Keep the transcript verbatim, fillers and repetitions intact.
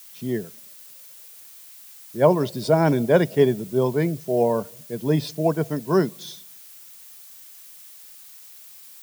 year. The elders designed and dedicated the building for at least four different groups.